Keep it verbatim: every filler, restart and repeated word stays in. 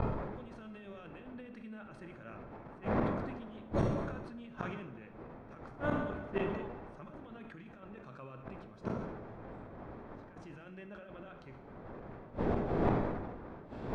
こに、さん例は年齢的な焦りから積極的に婚活に励んで、たくさんの異性とさまざまな距離感で関わってきました。しかし残念ながらまだ結婚